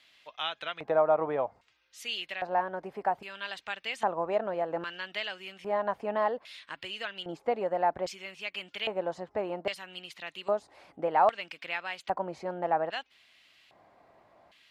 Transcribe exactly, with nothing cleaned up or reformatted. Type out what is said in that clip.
Ah, trámite, Laura Rubio. Sí, tras la notificación a las partes, al Gobierno y al demandante, la Audiencia Nacional ha pedido al Ministerio de la Presidencia que entregue los expedientes administrativos de la orden que creaba esta Comisión de la Verdad.